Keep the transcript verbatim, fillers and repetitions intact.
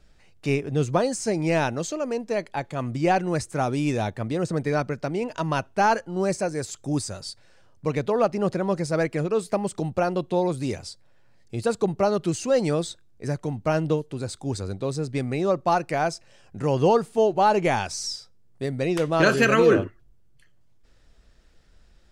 que nos va a enseñar no solamente a, a cambiar nuestra vida, a cambiar nuestra mentalidad, pero también a matar nuestras excusas. Porque todos los latinos tenemos que saber que nosotros estamos comprando todos los días. Y si estás comprando tus sueños, estás comprando tus excusas. Entonces, bienvenido al podcast, Rodolfo Vargas. Bienvenido, hermano. Gracias, bienvenido. Raúl.